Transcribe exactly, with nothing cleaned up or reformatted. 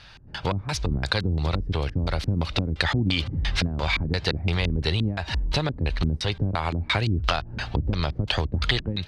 وحسب ما أكده مراسل وشرفاء مختار الكحولي فإن وحدات الحماية المدنية تمكنت من السيطرة على الحريق، وتم فتح تحقيق